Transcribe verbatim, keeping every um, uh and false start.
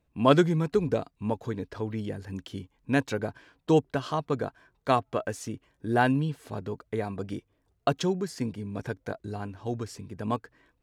ꯃꯗꯨꯒꯤ ꯃꯇꯨꯡꯗ ꯃꯈꯣꯏꯅ ꯊꯧꯔꯤ ꯌꯥꯜꯍꯟꯈꯤ ꯅꯠꯇ꯭ꯔꯒ ꯇꯣꯞꯇ ꯍꯥꯞꯄꯒ ꯀꯥꯞꯄ ꯑꯁꯤ ꯂꯥꯟꯃꯤ ꯐꯥꯗꯣꯛ ꯑꯌꯥꯝꯕꯒꯤ ꯑꯆꯧꯕꯁꯤꯡꯒꯤ ꯃꯊꯛꯇ ꯂꯥꯟ ꯍꯧꯕꯁꯤꯡꯒꯤꯗꯃꯛ